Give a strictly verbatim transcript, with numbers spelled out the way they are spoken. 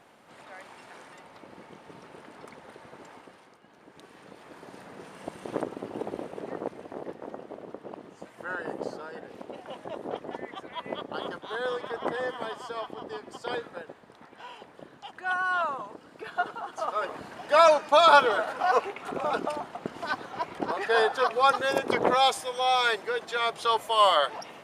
Very exciting. I can barely contain myself with the excitement. Go! Go! Go, Potter! Okay, it took one minute to cross the line. Good job so far.